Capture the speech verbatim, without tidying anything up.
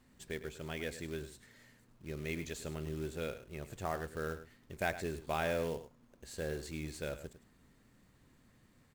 newspaper. So my guess he was, you know, maybe just someone who was a, you know, photographer. In fact, his bio says he's a photographer.